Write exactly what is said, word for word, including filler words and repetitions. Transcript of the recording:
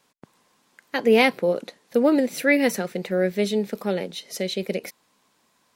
At the airport, the woman threw herself into a revision for college so she could experience